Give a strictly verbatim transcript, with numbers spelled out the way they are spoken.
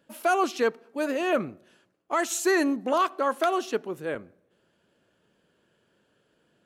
fellowship with him. Our sin blocked our fellowship with him.